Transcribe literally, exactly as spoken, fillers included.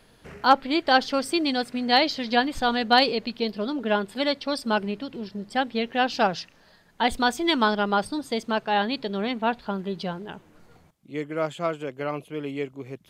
Ապրիլի տասնչորսին Նինոցմինդայի շրջանի Սամեբայի էպիկենտրոնում գրանցվել է չորս մագնիտուդ ուժգնությամբ երկրաշարժ։ Այս մասին է մանրամասնում սեյսմակայանի տնօրեն Վարդ Խանդլիջյանը։ Երկրաշարժը գրանցվել է երկու հետ